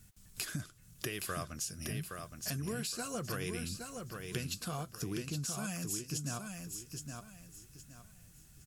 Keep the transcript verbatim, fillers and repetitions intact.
Dave Robinson here. Dave Robinson. And we're celebrating. And we're celebrating. Bench Talk, the Week in Science is now.